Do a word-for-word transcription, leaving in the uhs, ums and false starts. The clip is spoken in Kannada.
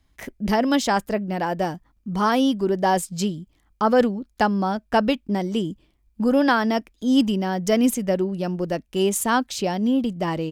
ಧರ್ಮಶಾಸ್ತ್ರಜ್ಞರಾದ ಭಾಯಿ ಗುರುದಾಸ್ ಜಿ ಅವರು ತಮ್ಮ ಕಬಿಟ್‌ನಲ್ಲಿ ಗುರುನಾನಕ್ ಈ ದಿನ ಜನಿಸಿದರು ಎಂಬುದಕ್ಕೆ ಸಾಕ್ಷ್ಯ ನೀಡಿದ್ದಾರೆ.